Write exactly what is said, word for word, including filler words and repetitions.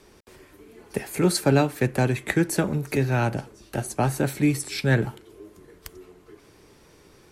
Der Flussverlauf wird dadurch kürzer und gerader, das Wasser fließt schneller.